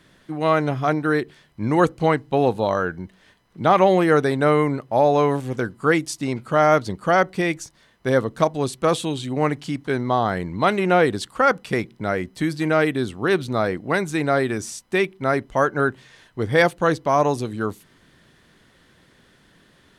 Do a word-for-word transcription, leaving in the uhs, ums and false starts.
one hundred North Point Boulevard. Not only are they known all over for their great steamed crabs and crab cakes, they have a couple of specials you want to keep in mind. Monday night is crab cake night. Tuesday night is ribs night. Wednesday night is steak night, partnered with half-price bottles of your